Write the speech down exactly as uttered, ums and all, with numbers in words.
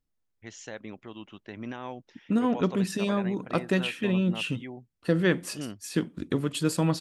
recebem o produto do terminal. Eu Não, posso eu talvez pensei em trabalhar na algo até empresa, tô no diferente. navio. Quer ver? Se- Hum, se eu eu vou te dar só uma